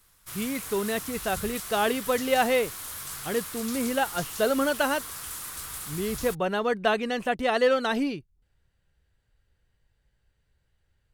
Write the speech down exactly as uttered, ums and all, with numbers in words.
ही सोन्याची साखळी काळी पडली आहे आणि तुम्ही हिला अस्सल म्हणत आहात? मी इथे बनावट दागिन्यांसाठी आलेलो नाही!